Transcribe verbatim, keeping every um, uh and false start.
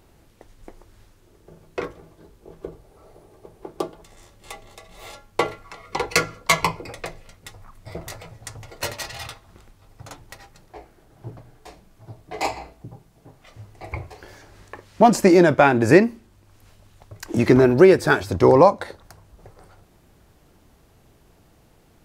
Once the inner band is in, you can then reattach the door lock.